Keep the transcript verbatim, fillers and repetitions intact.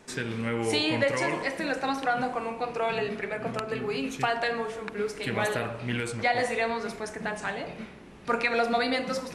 Es el nuevo sí, control. De hecho, este lo estamos probando con un control, el primer control del Wii. Sí. Falta el Motion Plus, que, que igual va a estar mil veces mejor. Ya les diremos después qué tal sale. Porque los movimientos justo